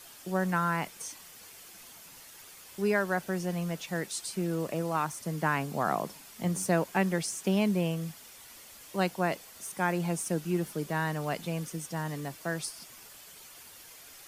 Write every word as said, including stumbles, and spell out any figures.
we're not, we are representing the church to a lost and dying world. And so understanding, like what Scotty has so beautifully done and what James has done in the first